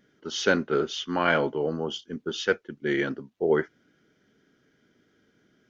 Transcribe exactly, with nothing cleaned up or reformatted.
The center smiled almost imperceptibly and the boy